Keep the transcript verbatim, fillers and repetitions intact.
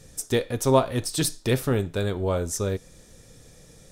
It's, di- it's a lot. It's just different than it was. Like,